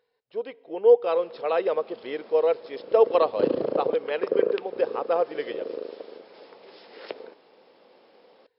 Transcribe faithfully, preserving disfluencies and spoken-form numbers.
যদি কোনো কারণ ছাড়াই আমাকে বের করার চেষ্টাও করা হয় তাহলে ম্যানেজমেন্টের মধ্যে হাতাহাতি লেগে যাবে।